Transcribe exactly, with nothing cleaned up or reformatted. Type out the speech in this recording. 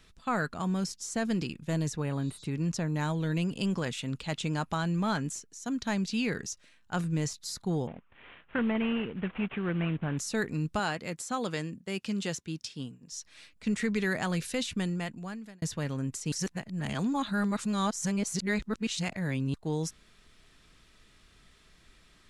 Park, almost seventy Venezuelan students are now learning English and catching up on months, sometimes years, of missed school. For many, the future remains uncertain, but at Sullivan, they can just be teens. Contributor Ellie Fishman met one Venezuelan student that schools